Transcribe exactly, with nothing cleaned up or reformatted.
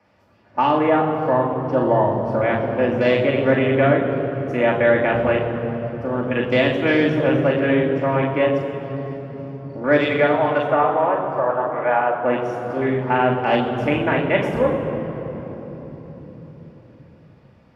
Alia from Geelong. So as they're getting ready to go, see our Berwick athlete doing a bit of dance moves as they do try and get ready to go on the start line. So a number of our athletes do have a teammate next to them.